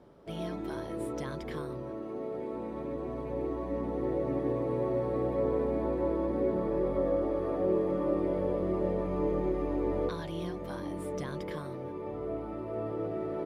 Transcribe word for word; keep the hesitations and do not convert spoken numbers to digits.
audio buzz dot com. audio buzz dot com